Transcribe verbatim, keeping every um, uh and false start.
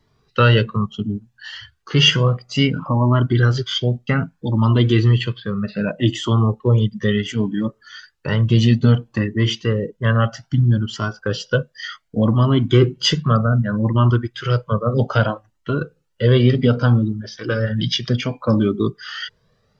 Daha yakın oturuyorum. Kış vakti havalar birazcık soğukken ormanda gezmeyi çok seviyorum. Mesela eksi on on yedi derece oluyor. Ben gece dörtte beşte yani artık bilmiyorum saat kaçta. Ormana ge- çıkmadan yani ormanda bir tur atmadan o karanlıkta eve gelip yatamıyordum mesela. Yani içimde çok kalıyordu.